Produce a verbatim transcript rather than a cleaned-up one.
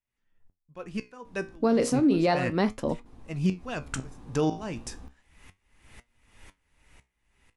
But he felt that well, it's only yellow dead, metal, and he wept with delight.